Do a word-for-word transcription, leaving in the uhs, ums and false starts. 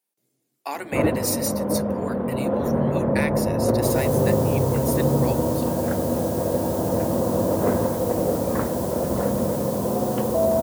Automated assisted support enables remote access to sites that need instant problem solving.